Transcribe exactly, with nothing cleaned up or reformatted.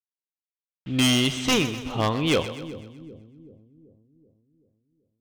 女性朋友